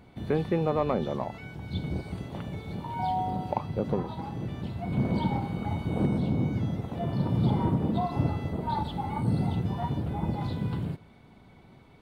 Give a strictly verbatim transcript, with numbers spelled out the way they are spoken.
全然ならないんだな。あ、やっとる。